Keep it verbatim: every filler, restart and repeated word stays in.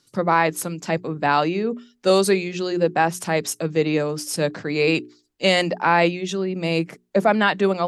provide some type of value, those are usually the best types of videos to create. And I usually make, if I'm not doing a